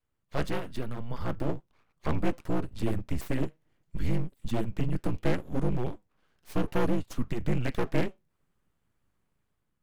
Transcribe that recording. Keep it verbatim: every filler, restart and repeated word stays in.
ᱟᱡᱟᱜ ᱡᱟᱱᱟᱢ ᱢᱟᱦᱟ ᱫᱚ ᱟᱢᱵᱮᱫᱠᱚᱨ ᱡᱚᱭᱚᱱᱛᱤ ᱥᱮ ᱵᱷᱤᱢ ᱡᱚᱭᱚᱱᱛᱤ ᱧᱩᱛᱩᱢ ᱛᱮ ᱩᱨᱩᱢᱚᱜ ᱥᱚᱨᱠᱟᱨᱤ ᱪᱷᱩᱴᱤ ᱫᱤᱱ ᱞᱮᱠᱟᱛᱮ